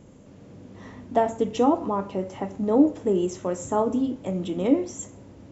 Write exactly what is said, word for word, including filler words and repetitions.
does the job market have no place for Saudi engineers